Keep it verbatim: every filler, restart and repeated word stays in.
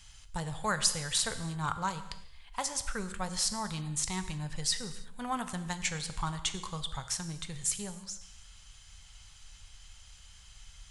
By the horse they are certainly not liked, as is proved by the snorting and stamping of his hoof when one of them ventures upon a too close proximity to his heels.